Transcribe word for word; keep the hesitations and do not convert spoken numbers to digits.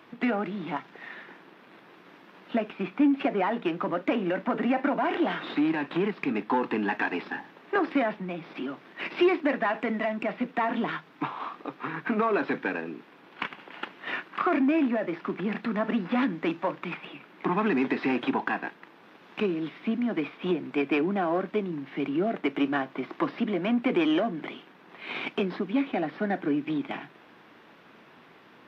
Teoría. La existencia de alguien como Taylor podría probarla. Sira, ¿quieres que me corten la cabeza? No seas necio. Si es verdad, tendrán que aceptarla. No la aceptarán. Cornelio ha descubierto una brillante hipótesis. Probablemente sea equivocada. Que el simio desciende de una orden inferior de primates, posiblemente del hombre. En su viaje a la zona prohibida,